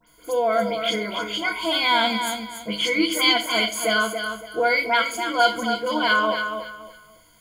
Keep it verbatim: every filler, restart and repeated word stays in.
Four, make sure you're washing your hands. Make sure you sanitize yourself. Wear your mask and gloves when you go out.